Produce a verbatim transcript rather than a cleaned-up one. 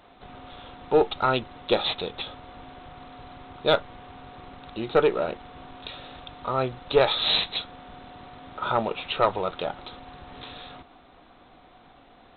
But I guessed it. Yep, you got it right. I guessed how much travel I'd get.